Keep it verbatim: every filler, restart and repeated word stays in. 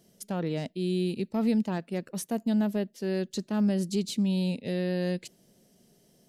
historię. I, i powiem tak, jak ostatnio nawet y, czytamy z dziećmi y,